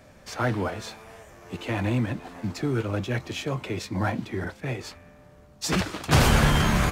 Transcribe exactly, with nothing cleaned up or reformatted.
Sideways. You can't aim it, and two, it'll eject a shell casing right into your face. See?